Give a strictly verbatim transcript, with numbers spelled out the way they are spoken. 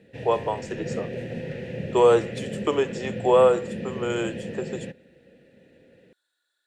quoi penser de ça? Toi, tu, tu peux me dire quoi? Tu peux me, tu- qu'est-ce que tu